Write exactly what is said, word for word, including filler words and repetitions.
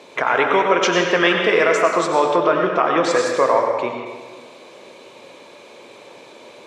Carico precedentemente era stato svolto dal liutaio Sesto Rocchi.